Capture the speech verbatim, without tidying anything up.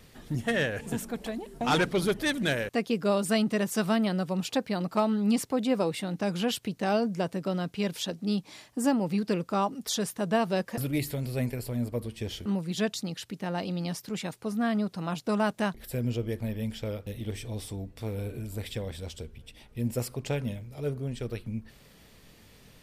Nie. Zaskoczenie? Ale pozytywne. Takiego zainteresowania nową szczepionką nie spodziewał się także szpital, dlatego na pierwsze dni zamówił tylko trzysta dawek. Z drugiej strony to zainteresowanie nas bardzo cieszy. Mówi rzecznik szpitala imienia Strusia w Poznaniu, Tomasz Dolata. Chcemy, żeby jak największa ilość osób zechciała się zaszczepić. Więc zaskoczenie, ale w gruncie o takim